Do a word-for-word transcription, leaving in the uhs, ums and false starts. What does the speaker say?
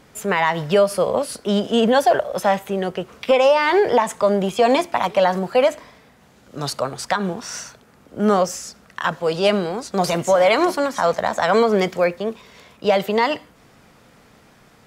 maravillosos y, y no solo, o sea, sino que crean las condiciones para que las mujeres nos conozcamos, nos apoyemos, nos empoderemos unas a otras, hagamos networking y al final